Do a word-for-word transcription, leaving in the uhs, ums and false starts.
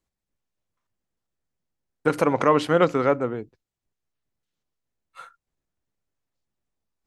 تفطر مكرونه بشاميل وتتغدى بيض.